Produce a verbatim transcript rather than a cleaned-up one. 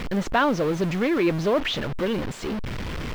and the spousal is a dreary absorption of brilliancy.